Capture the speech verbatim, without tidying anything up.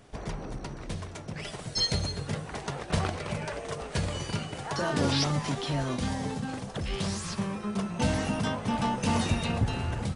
Double multi-kill.